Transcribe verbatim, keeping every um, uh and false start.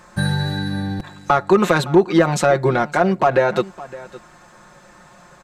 Akun Facebook yang saya gunakan pada